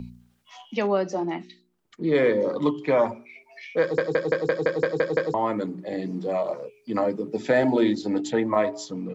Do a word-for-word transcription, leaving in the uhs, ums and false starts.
your words on it. Yeah, look, uh, time and, and uh, you know, the, the families and the teammates and the